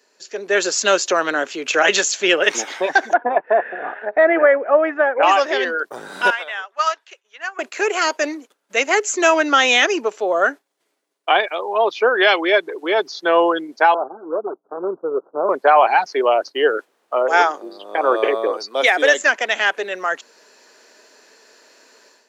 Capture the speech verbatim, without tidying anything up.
There's a snowstorm in our future. I just feel it. Anyway, always that. Not here. Having, I know. Well, it, you know, it could happen. They've had snow in Miami before. I well, sure, yeah. We had we had snow in Tallahassee. We had a ton into the snow in Tallahassee last year. Uh, wow, it was kind of ridiculous. Uh, yeah, but like... it's not going to happen in March.